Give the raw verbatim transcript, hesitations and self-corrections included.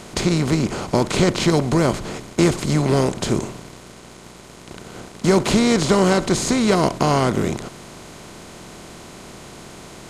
T V or catch your breath if you want to. Your kids don't have to see y'all arguing.